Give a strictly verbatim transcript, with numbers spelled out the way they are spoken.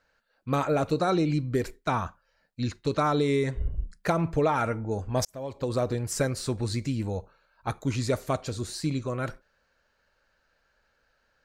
ma la totale libertà, il totale campo largo, ma stavolta usato in senso positivo, a cui ci si affaccia su Silicon Arc